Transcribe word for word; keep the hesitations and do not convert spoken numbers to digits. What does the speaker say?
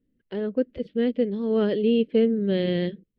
انا كنت سمعت ان هو ليه فيلم